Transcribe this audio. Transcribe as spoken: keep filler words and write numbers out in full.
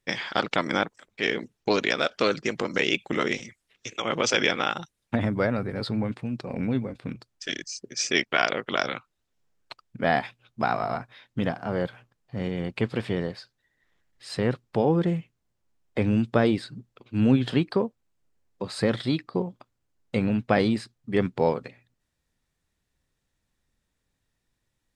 eh, al caminar, porque podría andar todo el tiempo en vehículo y, y no me pasaría nada. Bueno, tienes un buen punto, un muy buen punto. Sí, sí, sí, claro, claro. Bah, va, va, va. Mira, a ver, eh, ¿qué prefieres? ¿Ser pobre en un país muy rico o ser rico en un país bien pobre?